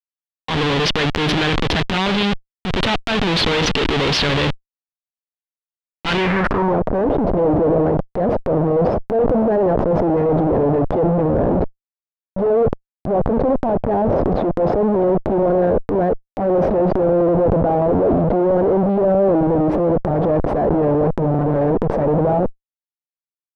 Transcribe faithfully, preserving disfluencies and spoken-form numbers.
on the latest breakthroughs in medical technology with the top five news stories to get your day started. I'm your host, Amy Coach, and today I'm joined by my guest co-host, Medical Design and Outsourcing Managing Editor, Jim Himrand. Jim, welcome to the podcast. It's your first time here. If you want to let our listeners know a little bit about what you do on Indio and maybe some of the projects that you're working on or excited about.